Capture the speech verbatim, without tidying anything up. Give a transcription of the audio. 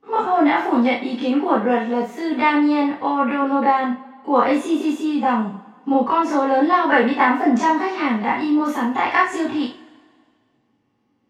Một hồ đã phủ nhận ý kiến của luật luật sư Daniel O'Donovan của a xê xê xê rằng một con số lớn lao bảy mươi tám phần trăm khách hàng đã đi mua sắm tại các siêu thị